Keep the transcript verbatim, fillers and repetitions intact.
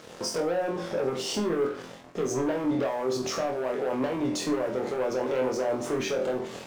So then, and then here is ninety dollars, and travel light one, ninety-two I think it was on Amazon, free shipping.